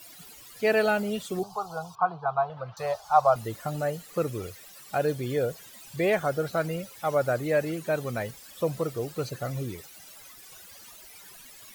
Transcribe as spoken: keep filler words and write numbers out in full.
केरेलानि सुबुंफोरजों फालिजानाय मोनसे आबाद दैखांनाय फोरबो आरो बेयो बे हादोरसानि आबादारियारि गारबोनाय समफोरखौ गोसोखांहोयो।